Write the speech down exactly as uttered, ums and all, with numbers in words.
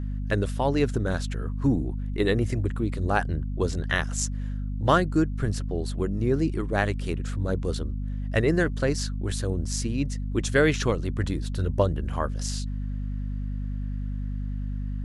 and the folly of the master, who, in anything but Greek and Latin, was an ass. My good principles were nearly eradicated from my bosom, and in their place were sown seeds which very shortly produced an abundant harvest.